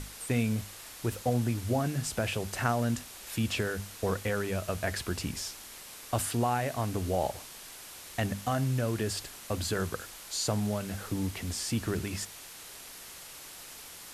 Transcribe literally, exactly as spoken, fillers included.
thing with only one special talent, feature, or area of expertise. A fly on the wall. An unnoticed observer. Someone who can secretly